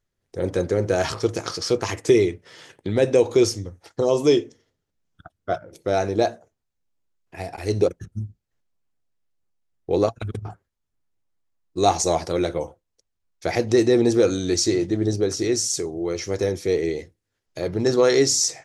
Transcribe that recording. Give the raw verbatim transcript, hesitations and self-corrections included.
طب انت انت انت خسرت خسرت حاجتين، الماده وقسم. فاهم قصدي؟ ف- فيعني لا، ه- هتدوا. والله لحظه واحده اقول لك اهو. فحد ده بالنسبه للسي، دي بالنسبه للسي اس، وشوف هتعمل فيها ايه. آه، بالنسبه للاي اس،